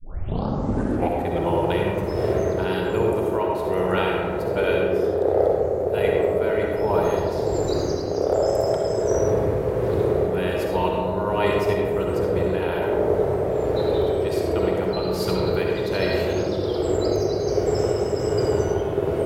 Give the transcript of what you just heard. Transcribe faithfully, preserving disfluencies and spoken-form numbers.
in the morning, and all the frogs were around, but they were very quiet. There's one right in front of me now, just coming up on some vegetation.